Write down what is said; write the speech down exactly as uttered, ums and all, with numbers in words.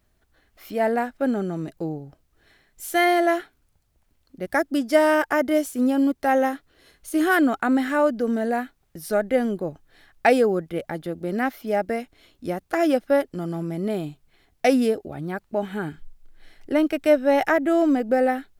fia la ƒe nɔnɔme o. Sẽe la, ɖekakpui dzaa aɖe si nye nutala si hã nɔ amehawo dome la zɔ ɖe ŋgɔ eye wòɖe adzɔgbe na fia be yeata yeƒe nɔnɔme nɛ eye wòanya kpɔ hã. Le ŋkeke ʋɛ aɖewo megbe la,